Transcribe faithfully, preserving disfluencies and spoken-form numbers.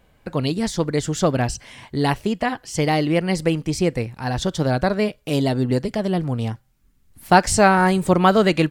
con ella sobre sus obras. La cita será el viernes veintisiete a las ocho de la tarde en la Biblioteca de la Almunia. Facts ha informado de que el